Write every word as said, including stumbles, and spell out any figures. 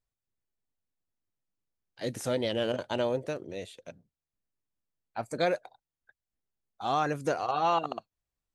عد ثواني يعني، انا انا وانت ماشي. افتكر. اه نفضل اه